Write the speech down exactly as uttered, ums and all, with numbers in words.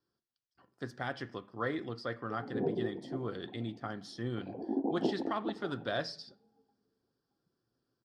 Fitzpatrick looked great. Looks like we're not going to be getting Tua anytime soon, which is probably for the best.